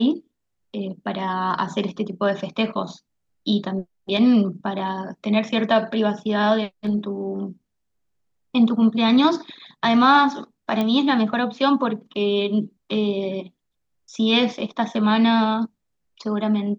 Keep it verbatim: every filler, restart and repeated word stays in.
eh, para hacer este tipo de festejos y también para tener cierta privacidad en tu, en tu cumpleaños. Además, para mí es la mejor opción porque eh, si es esta semana, seguramente